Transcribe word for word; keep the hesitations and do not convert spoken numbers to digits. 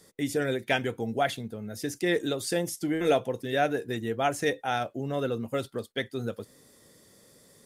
hicieron el cambio con Washington. Así es que los Saints tuvieron la oportunidad de, de llevarse a uno de los mejores prospectos de la posición.